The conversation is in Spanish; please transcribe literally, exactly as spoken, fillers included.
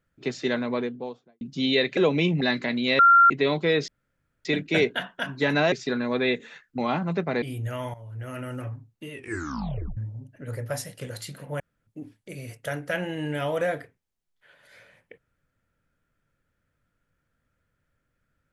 que si la nueva de Buzz Lightyear, que lo mismo, Blancanieves, y tengo que decir que ya nada de si la nueva de Moa, ¿no te parece? Y no, no, no, no. Eh, lo que pasa es que los chicos, bueno, eh, están tan ahora